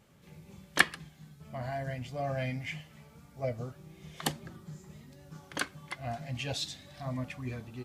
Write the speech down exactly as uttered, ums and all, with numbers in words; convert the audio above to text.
my high range, low range lever, uh, and just how much we had to get